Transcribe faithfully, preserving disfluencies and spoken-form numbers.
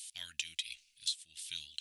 our duty is fulfilled.